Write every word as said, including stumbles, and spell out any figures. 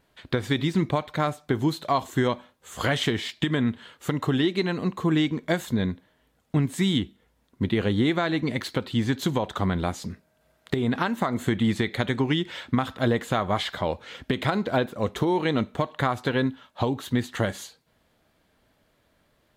dass wir diesen Podcast bewusst auch für freche Stimmen von Kolleginnen und Kollegen öffnen und sie mit ihrer jeweiligen Expertise zu Wort kommen lassen. Den Anfang für diese Kategorie macht Alexa Waschkau, bekannt als Autorin und Podcasterin Hoax Mistress.